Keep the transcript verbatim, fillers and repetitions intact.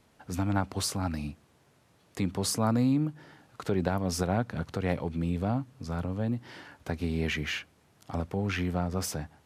znamená poslaný. Tým poslaným, ktorý dáva zrak a ktorý aj obmýva zároveň, tak je Ježiš. Ale používa zase